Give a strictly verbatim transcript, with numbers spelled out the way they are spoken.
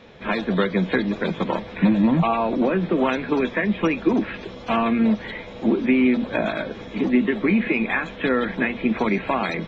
Heisenberg in certain principle, mm-hmm. uh, was the one who essentially goofed. Um, the, uh, the debriefing after nineteen forty-five